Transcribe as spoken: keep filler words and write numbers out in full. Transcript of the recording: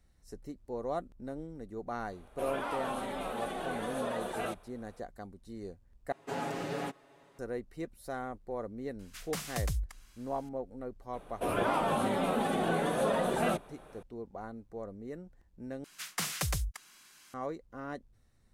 សិទ្ធិពលរដ្ឋនិងនយោបាយព្រមទាំងរដ្ឋធម្មនុញ្ញនៃប្រជាណាចក្រកម្ពុជាសេរីភាពសារព័ត៌មានហួសហេតុនាំមកនៅផលប៉ះពាល់សិទ្ធិទទួលបានព័ត៌មាននិងហើយអាច